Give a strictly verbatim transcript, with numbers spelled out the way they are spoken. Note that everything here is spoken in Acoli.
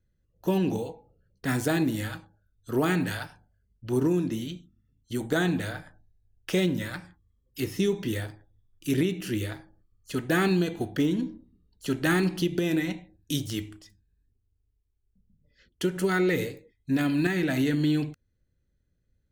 Congo, Tanzania, Rwanda, Burundi, Uganda, Kenya, Ethiopia, Eritrea, Sudan me kupiny, Sudan ki bene Egypt. Tutwale nam Nile aye miyo